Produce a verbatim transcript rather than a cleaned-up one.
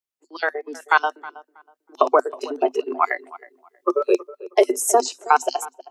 learned from what worked and what didn't work. It's such a process.